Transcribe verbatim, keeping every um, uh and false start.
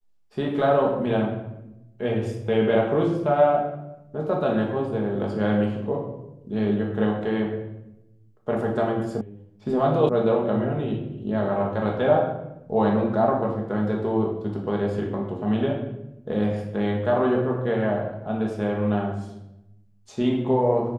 Sí, claro, mira, este, Veracruz está, no está tan lejos de la Ciudad de México. Eh, yo creo que perfectamente se, si se van todos a rentar un camión y, y agarrar carretera, o en un carro, perfectamente tú, tú te podrías ir con tu familia. Este, en carro yo creo que han de ser unas cinco